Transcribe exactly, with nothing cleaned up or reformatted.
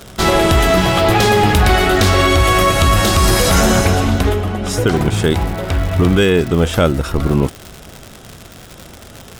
ستړي مشئ. لومبی د مشال د خبرونو